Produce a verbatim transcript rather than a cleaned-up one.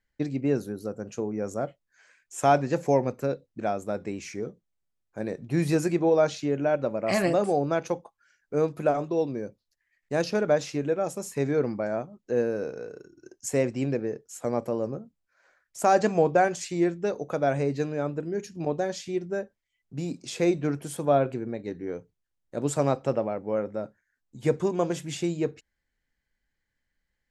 bir gibi yazıyor zaten çoğu yazar. Sadece formatı biraz daha değişiyor. Hani düz yazı gibi olan şiirler de var aslında Evet. ama onlar çok ön planda olmuyor. Yani şöyle, ben şiirleri aslında seviyorum bayağı. Ee, sevdiğim de bir sanat alanı. Sadece modern şiirde o kadar heyecan uyandırmıyor. Çünkü modern şiirde bir şey dürtüsü var gibime geliyor. Ya bu sanatta da var bu arada. Yapılmamış bir şeyi yap